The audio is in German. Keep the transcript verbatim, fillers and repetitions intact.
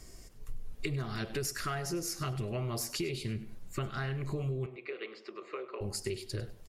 Innerhalb des Kreises hat Rommerskirchen von allen Kommunen die geringste Bevölkerungsdichte.